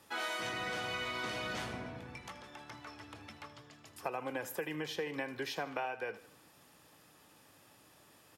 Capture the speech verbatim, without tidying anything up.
سلامونه ستړي مشئ. نن دوشنبه ده